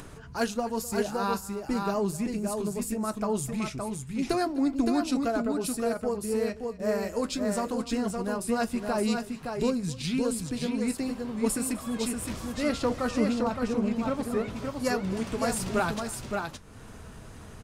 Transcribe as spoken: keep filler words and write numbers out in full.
ajudar você ajudar a você pegar a os itens pegar quando você matar os bichos. matar os bichos. Então é muito então útil, é muito cara, pra útil, você cara, poder, poder é, otimizar é, o teu tempo, né? Você vai ficar aí dois dias pegando item, você simplesmente deixa o cachorrinho lá, o cachorrinho pra você, e é muito mais prático.